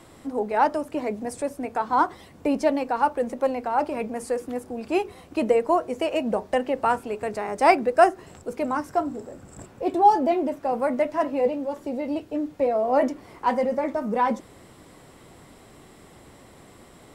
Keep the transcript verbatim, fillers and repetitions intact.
हो गया तो उसकी हेडमिस्ट्रेस ने कहा, टीचर ने कहा, प्रिंसिपल ने कहा कि हेडमिस्ट्रेस ने स्कूल की कि देखो इसे एक डॉक्टर के पास लेकर जाया जाए बिकॉज उसके मार्क्स कम हो गए। It was then discovered that her hearing was severely impaired as a result of graduate